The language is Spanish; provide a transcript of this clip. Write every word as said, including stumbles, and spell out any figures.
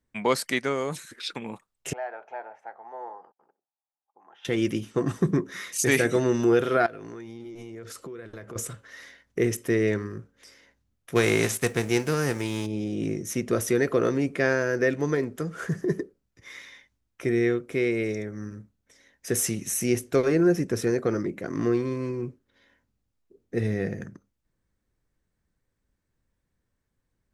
un bosque y todo, como Claro, claro, está como, como shady, como, está sí, como muy raro, muy oscura la cosa. Este, pues dependiendo de mi situación económica del momento, creo que, mm, o sea, si, si estoy en una situación económica muy, eh,